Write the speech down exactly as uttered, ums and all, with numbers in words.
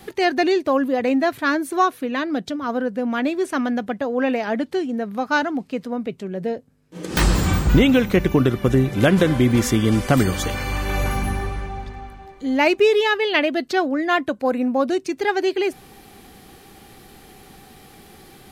தேர்தலில் தோல்வியடைந்த பிரான்சுவா ஃபிலான் மற்றும் அவரது மனைவி சம்பந்தப்பட்ட ஊழலை அடுத்து இந்த விவகாரம் முக்கியத்துவம் பெற்றுள்ளது. நீங்கள் கேட்டுக்கொண்டிருப்பது லண்டன் பிபிசியின் தமிழோசை. லைபீரியாவில் நடைபெற்ற உள்நாட்டுப் போரின் போது சித்திரவதைகளை